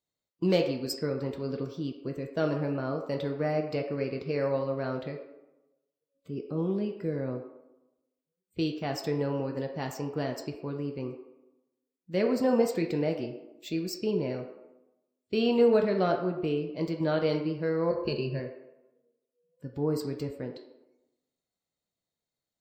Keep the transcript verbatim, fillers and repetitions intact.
Meggie was curled into a little heap with her thumb in her mouth and her rag-decorated hair all around her. The only girl. Fee cast her no more than a passing glance before leaving. There was no mystery to Meggie. She was female. Fee knew what her lot would be, and did not envy her or pity her. The boys were different.